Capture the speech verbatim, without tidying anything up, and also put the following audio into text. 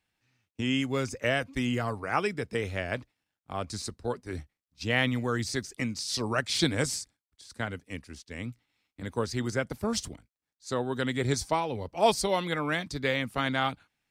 He was at the uh, rally that they had uh, to support the January sixth insurrectionists, which is kind of interesting. And, of course, he was at the first one. So we're going to get his follow-up. Also, I'm going to rant today and find out